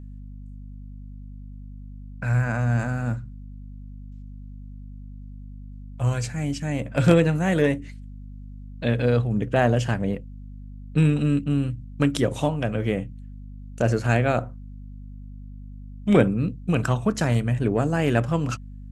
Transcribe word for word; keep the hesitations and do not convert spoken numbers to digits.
อ่าอ่าอ่าเออใช่ใช่เออจำได้เลยเออเออผมนึกได้แล้วฉากนี้อืมอืมอืมมันเกี่ยวข้องกันโอเคแต่สุดท้ายก็เหมือนเหมือนเขาเข้าใจไหมหรือว่าไล่แล้วเพิ่ม